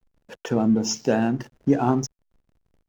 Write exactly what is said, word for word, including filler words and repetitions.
to understand, he answered.